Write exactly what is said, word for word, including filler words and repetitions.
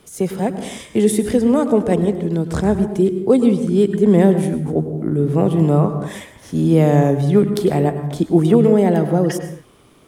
C'est Fac et je suis présentement accompagnée de notre invité Olivier Desmeurs du groupe Le Vent du Nord qui, euh, viol, qui, a la, qui au violon et à la voix aussi.